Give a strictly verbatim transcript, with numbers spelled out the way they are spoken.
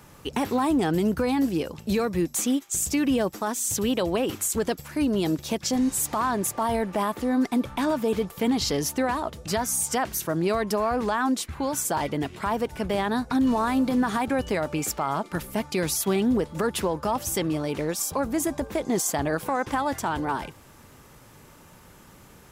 At Langham in Grandview, your boutique Studio Plus suite awaits with a premium kitchen, spa-inspired bathroom, and elevated finishes throughout. Just steps from your door, lounge poolside in a private cabana, unwind in the hydrotherapy spa, perfect your swing with virtual golf simulators, or visit the fitness center for a Peloton ride.